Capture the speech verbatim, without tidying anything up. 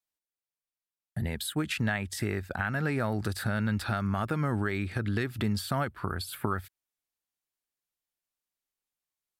An Ipswich native, Annalie Alderton, and her mother Marie had lived in Cyprus for a